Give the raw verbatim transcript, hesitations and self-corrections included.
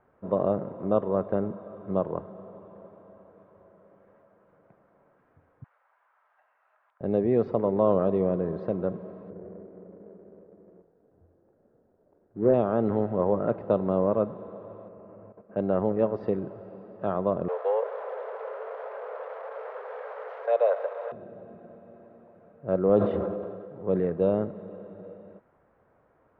توضأ مرة مرة. النبي صلى الله عليه وآله وسلم جاء عنه وهو أكثر ما ورد أنه يغسل أعضاء الوضوء ثلاثة: الوجه واليدان